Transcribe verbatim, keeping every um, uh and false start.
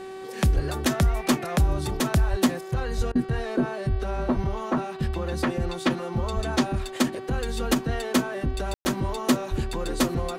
Te la has pegado, cantado sin parar. Estar soltera está de moda, por eso ella no se enamora. Estar soltera está de moda, por eso no va a